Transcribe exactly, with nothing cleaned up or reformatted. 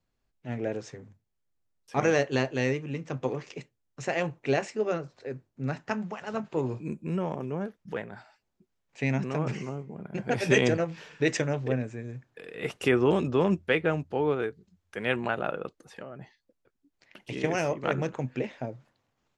Ah, claro, sí. Ahora, Sí. la, la, la de David Lynch tampoco es que. es- O sea, es un clásico, pero eh, no es tan buena tampoco. N- No, no es buena. Sí, no es tan No, buena. no es buena. De hecho, Sí. no, de hecho, no es Eh, buena, sí, sí. Es que Don, Don peca un poco de tener malas adaptaciones. Es que, Porque si bueno, es muy mal, compleja.